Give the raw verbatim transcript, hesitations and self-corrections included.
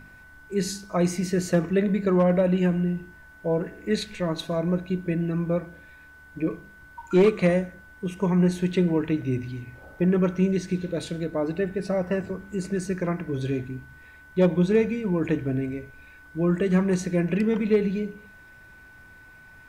इस आईसी से सैम्पलिंग भी करवा डाली हमने और इस ट्रांसफार्मर की पिन नंबर जो एक है उसको हमने स्विचिंग वोल्टेज दे दिए। पिन नंबर तीन इसकी कैपेसिटर के पॉजिटिव के साथ है तो इसमें से करंट गुजरेगी, जब गुजरेगी वोल्टेज बनेंगे। वोल्टेज हमने सेकेंडरी में भी ले लिए